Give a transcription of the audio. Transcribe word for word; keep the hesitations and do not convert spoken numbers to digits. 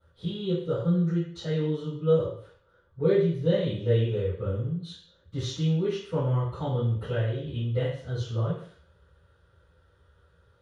He of the hundred tales of love, where did they lay their bones, distinguished from our common clay in death as life?